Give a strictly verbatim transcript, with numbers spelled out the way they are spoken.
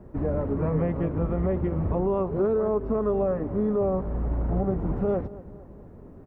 Does that make it, does it make it a little better? I'm trying to, like, you know, I wanted to touch.